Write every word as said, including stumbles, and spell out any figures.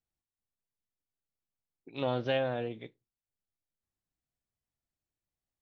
No sé, marica.